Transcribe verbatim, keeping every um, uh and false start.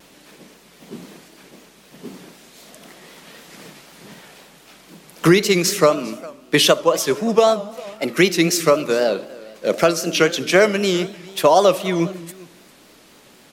Greetings from Bishop Bosse Huber, and greetings from the uh, Protestant Church in Germany to all of you.